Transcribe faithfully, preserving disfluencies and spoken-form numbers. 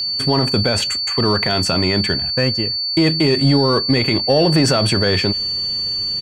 one of the best Twitter accounts on the internet. Thank you. It, it, you're making all of these observations.